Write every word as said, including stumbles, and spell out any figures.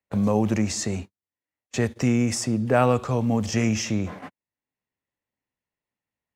moudrý jsi, že ty jsi daleko moudřejší